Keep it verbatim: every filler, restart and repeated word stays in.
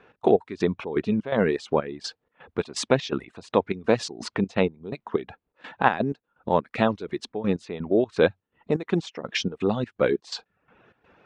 Cork is employed in various ways, but especially for stopping vessels containing liquid, and, on account of its buoyancy in water, in the construction of lifeboats.